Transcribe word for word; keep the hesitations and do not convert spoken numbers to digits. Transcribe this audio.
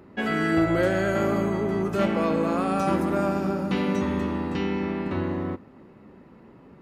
E o mel da palavra